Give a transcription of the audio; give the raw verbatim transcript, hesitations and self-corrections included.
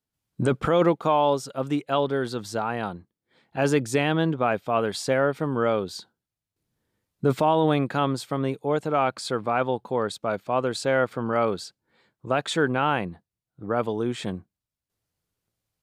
The Protocols of the Elders of Zion, as examined by Father Seraphim Rose. The following comes from the Orthodox Survival Course by Father Seraphim Rose, Lecture nine, Revolution.